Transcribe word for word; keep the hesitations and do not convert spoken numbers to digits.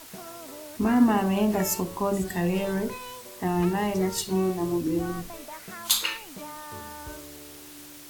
Mama ameenda sokoni Kalewe na wanaye na Chimu na Mugeni.